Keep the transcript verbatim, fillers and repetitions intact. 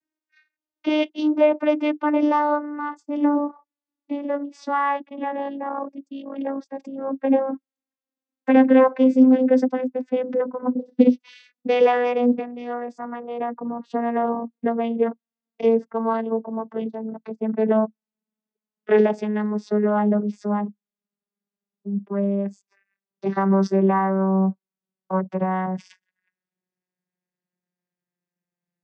que interprete para el lado más de lo, de lo visual que la del lado auditivo y lo gustativo, pero, pero creo que sí, incluso por este ejemplo, como que del haber entendido de esa manera como solo lo, lo bello, es como algo como pues que siempre lo relacionamos solo a lo visual, y pues dejamos de lado otras